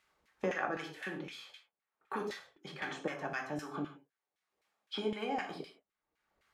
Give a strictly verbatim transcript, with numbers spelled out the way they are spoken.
wäre aber nicht fündig. Gut, ich kann später weitersuchen. Je näher ich...